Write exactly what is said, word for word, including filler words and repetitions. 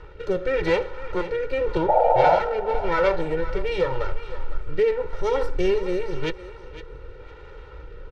কপিল যে কপিল কিন্তু রাম এবং মালা দুজনের থেকেই younger. Then whose age is